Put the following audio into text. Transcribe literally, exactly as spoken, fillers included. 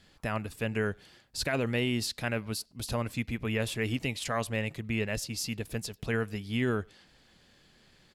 down defender. Skylar Mays kind of was, was telling a few people yesterday he thinks Charles Manning could be an S E C Defensive Player of the Year.